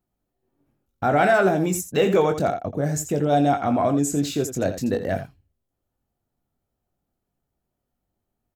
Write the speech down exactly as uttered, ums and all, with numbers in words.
A ranar Alhamis ɗaya ga wata akwai hasken rana a ma'aunin Celsius talatin da ɗaya.